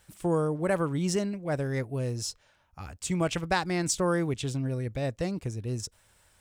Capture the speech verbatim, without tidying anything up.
for whatever reason, whether it was uh, too much of a Batman story, which isn't really a bad thing because it is